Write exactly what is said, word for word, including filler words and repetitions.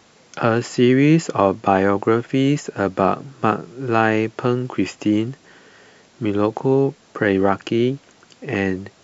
a series of biographies about Mak Lai Peng Christine Milenko Prvacki and